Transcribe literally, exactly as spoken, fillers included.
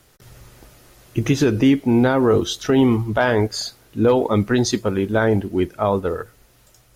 It is a deep, narrow stream banks, low and principally lined with alder.